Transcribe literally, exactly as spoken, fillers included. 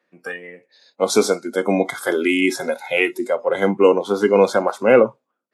no sé, sentirte como que feliz, energética. Por ejemplo, no sé si conoces a Marshmello.